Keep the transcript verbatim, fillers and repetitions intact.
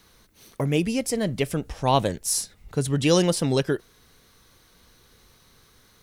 Or maybe it's in a different province, because we're dealing with some liquor...